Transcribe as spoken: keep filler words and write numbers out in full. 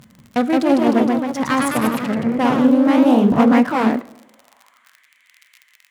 Every day I went to ask after her without needing my name or my card.